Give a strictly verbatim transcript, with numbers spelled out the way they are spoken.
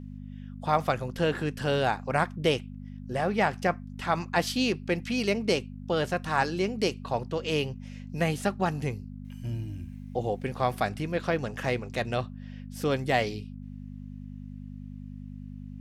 ความฝันของเธอคือเธออะรักเด็กแล้วอยากจะทำอาชีพเป็นพี่เลี้ยงเด็กเปิดสถานเลี้ยงเด็กของตัวเองในสักวันหนึ่งโอ้โหเป็นความฝันที่ไม่ค่อยเหมือนใครเหมือนกันเนาะส่วนใหญ่